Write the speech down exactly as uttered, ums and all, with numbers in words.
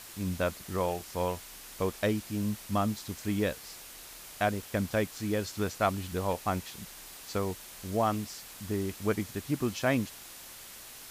in that role for about eighteen months to three years. And it can take three years to establish the whole function. So once the, if the people change,